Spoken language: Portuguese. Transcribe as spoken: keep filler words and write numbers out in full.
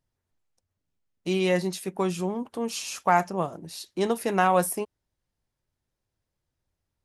E a gente ficou junto uns quatro anos. E no final, assim,